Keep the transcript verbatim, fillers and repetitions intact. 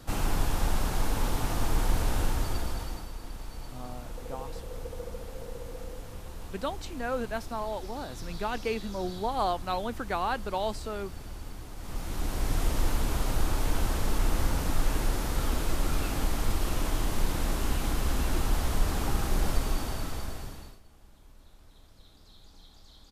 uh, the gospel. But don't you know that that's not all it was? I mean, God gave him a love, not only for God, but also